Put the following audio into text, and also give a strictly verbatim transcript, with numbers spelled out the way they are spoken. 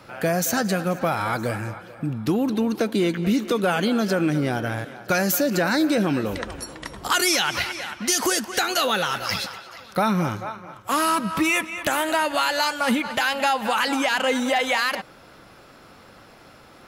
कैसा जगह पर आ गए हैं, दूर दूर तक एक भी तो गाड़ी नजर नहीं आ रहा है, कैसे जाएंगे हम लोग। अरे यार देखो एक टांगा वाला आ रहा है। कहाँ? अबे टांगा वाला नहीं टांगा वाली आ रही है यार।